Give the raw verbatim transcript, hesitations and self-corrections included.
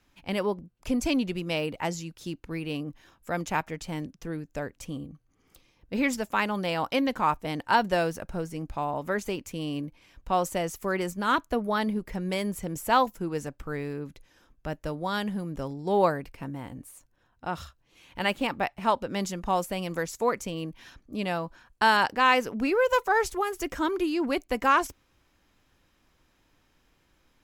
And it will continue to be made as you keep reading from chapter ten through thirteen. But here's the final nail in the coffin of those opposing Paul. Verse eighteen, Paul says, "For it is not the one who commends himself who is approved, but the one whom the Lord commends." Ugh. And I can't but help but mention Paul saying in verse fourteen, you know, uh, guys, we were the first ones to come to you with the gospel.